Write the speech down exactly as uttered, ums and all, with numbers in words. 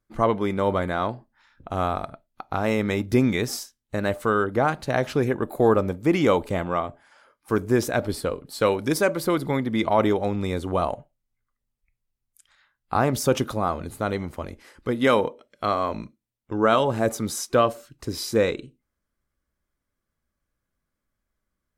probably know by now, uh, I am a dingus, and I forgot to actually hit record on the video camera for this episode. So this episode is going to be audio only as well. I am such a clown. It's not even funny. But yo, um, Rel had some stuff to say.